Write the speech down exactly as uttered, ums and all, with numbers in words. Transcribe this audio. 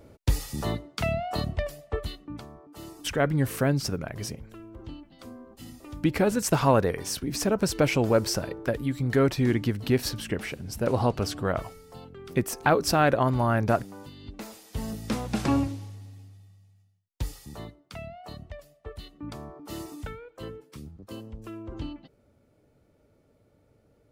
Subscribing your friends to the magazine. Because it's the holidays, we've set up a special website that you can go to to give gift subscriptions that will help us grow. It's outside online dot com.